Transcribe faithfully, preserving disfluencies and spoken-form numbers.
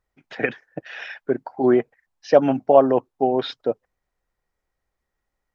Per per cui siamo un po' all'opposto.